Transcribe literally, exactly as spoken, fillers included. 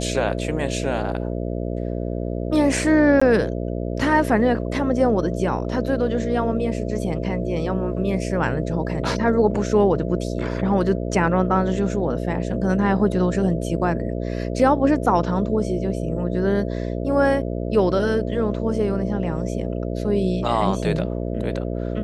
是啊，去面试啊。面试，他反正也看不见我的脚，他最多就是要么面试之前看见，要么面试完了之后看见。他如果不说，我就不提，然后我就假装当这就是我的 fashion， 可能他也会觉得我是个很奇怪的人。只要不是澡堂拖鞋就行，我觉得，因为有的这种拖鞋有点像凉鞋嘛，所以还行。啊，对的，对的。